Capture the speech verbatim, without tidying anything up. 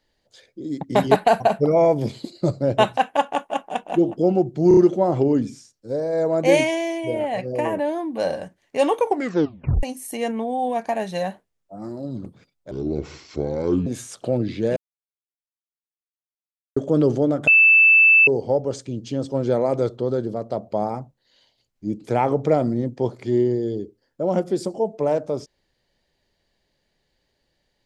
E, e eu aprovo. Eu como puro com arroz. É uma delícia. É, É, caramba. Eu nunca comi sem ser no acarajé. então, ela faz, congela. Eu, quando eu vou na casa, eu roubo as quentinhas congeladas todas de vatapá e trago para mim, porque é uma refeição completa.